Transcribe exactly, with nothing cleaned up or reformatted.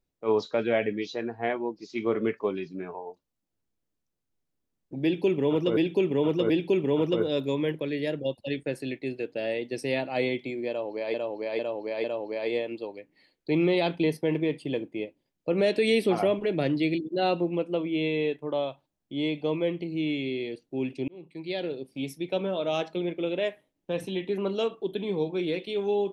तो उसका जो एडमिशन है वो किसी गवर्नमेंट कॉलेज में हो। बिल्कुल ब्रो, मतलब आपको बिल्कुल ब्रो, मतलब आपको बिल्कुल ब्रो, मतलब आपको गवर्नमेंट कॉलेज यार बहुत सारी फैसिलिटीज देता है, जैसे यार आईआईटी वगैरह हो गया, आईआईटी हो गया, आईआईटी हो गया, आईआईटी हो गया, आईआईएम्स हो गए। तो इनमें यार प्लेसमेंट भी अच्छी लगती है। पर मैं तो यही सोच रहा हूँ हाँ। अपने भांजे के लिए ना, अब मतलब ये थोड़ा ये गवर्नमेंट ही स्कूल चुनूं, क्योंकि यार फीस भी कम है और आजकल मेरे को लग रहा है फैसिलिटीज मतलब उतनी हो गई है कि वो